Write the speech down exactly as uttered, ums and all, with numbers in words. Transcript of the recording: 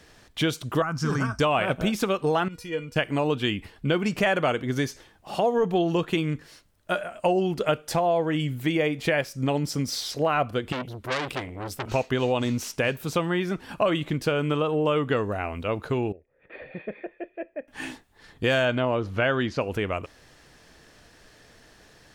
just gradually die. A piece of Atlantean technology. Nobody cared about it because this horrible-looking uh, old Atari V H S nonsense slab that keeps breaking was the popular one instead for some reason. Oh, you can turn the little logo round. Oh, cool. Yeah, no, I was very salty about that.